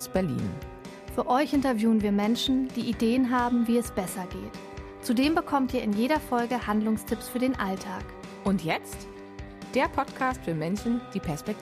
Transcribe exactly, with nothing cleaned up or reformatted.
Berlin. Für euch interviewen wir Menschen, die Ideen haben, wie es besser geht. Zudem bekommt ihr in jeder Folge Handlungstipps für den Alltag. Und jetzt der Podcast für Menschen, die Perspektive